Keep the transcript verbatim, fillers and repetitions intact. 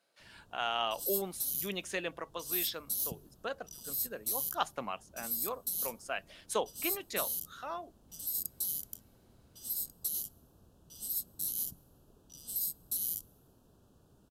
uh, own unique selling proposition. So it's better to consider your customers and your strong side. So can you tell how